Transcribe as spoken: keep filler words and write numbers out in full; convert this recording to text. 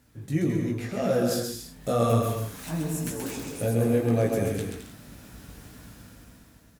do because of, I know they would like to